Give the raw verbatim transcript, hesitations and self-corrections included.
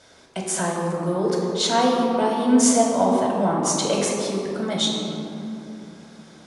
At sight of the gold, Shaikh Ibrahim set off at once to execute the commission.